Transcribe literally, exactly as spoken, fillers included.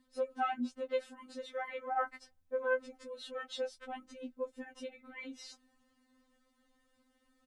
Sometimes the difference is very marked, amounting to as much as twenty or thirty degrees.